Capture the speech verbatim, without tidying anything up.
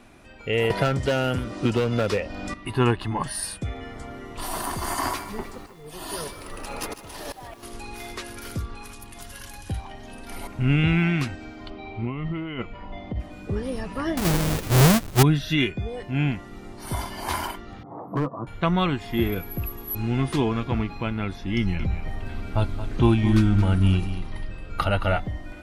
えー、担々うどん鍋いただきます。うーん、おいしい。これやばいね。おいしい、ね、うん。これ温まるし、ものすごいお腹もいっぱいになるし、いいね。あっという間にカラカラ。